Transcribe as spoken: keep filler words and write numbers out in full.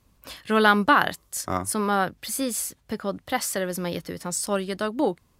Roland Barthes, ja. som har precis P K D-pressare som har gett ut hans sorgedagbok.